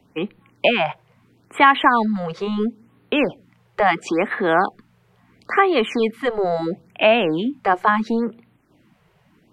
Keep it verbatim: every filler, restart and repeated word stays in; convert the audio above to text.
，e 加上母音 i 的结合，它也是字母 a 的发音。